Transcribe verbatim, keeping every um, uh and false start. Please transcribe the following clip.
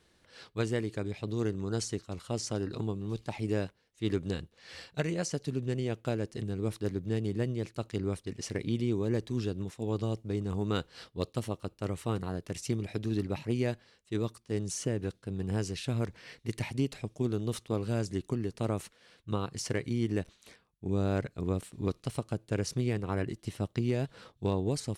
وذلك بحضور المنسقة الخاصة للأمم المتحدة في لبنان. الرئاسة اللبنانية قالت إن الوفد اللبناني لن يلتقي الوفد الإسرائيلي ولا توجد مفاوضات بينهما، واتفق الطرفان على ترسيم الحدود البحرية في وقت سابق من هذا الشهر لتحديد حقول النفط والغاز لكل طرف مع إسرائيل، واتفقت رسميا على الاتفاقية ووصف